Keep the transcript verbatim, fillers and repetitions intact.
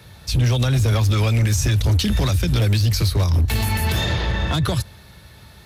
Si du journal, les averses devraient nous laisser tranquilles pour la fête de la musique ce soir. Un cortège